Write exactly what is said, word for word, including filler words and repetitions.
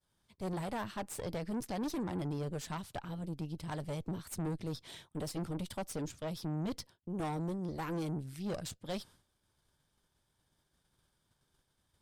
Denn leider hat es der Künstler nicht in meine Nähe geschafft, aber die digitale Welt macht's möglich. Und deswegen konnte ich trotzdem sprechen mit Norman Langen. Wir sprechen